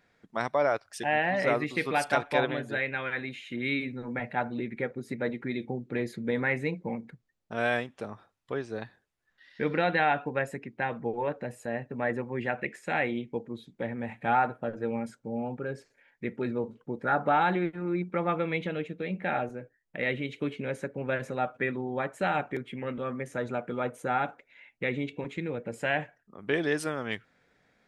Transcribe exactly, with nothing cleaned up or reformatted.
mais barato, que você compra É, usado dos existem outros caras que querem plataformas vender. aí na O L X, no Mercado Livre, que é possível adquirir com preço bem mais em conta. É, então. Pois é. Meu brother, a conversa aqui tá boa, tá certo, mas eu vou já ter que sair, vou pro supermercado fazer umas compras, depois vou pro trabalho e, e provavelmente à noite eu tô em casa. Aí a gente continua essa conversa lá pelo WhatsApp, eu te mando uma mensagem lá pelo WhatsApp e a gente continua, tá certo? Beleza, meu amigo.